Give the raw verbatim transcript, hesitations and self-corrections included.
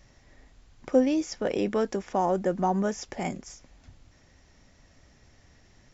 Police were able to foil the bomber's plans